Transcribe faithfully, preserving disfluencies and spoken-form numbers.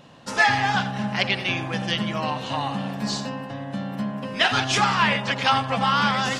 Agony within your hearts. Never tried to compromise.